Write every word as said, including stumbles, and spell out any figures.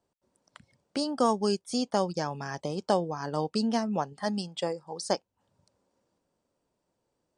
邊個會知道油麻地道華路邊間雲吞麵最好食